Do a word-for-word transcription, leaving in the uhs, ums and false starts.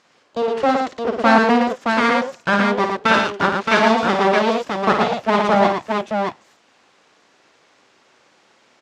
Interest in farming starts on the back of high salaries and what is graduate graduates.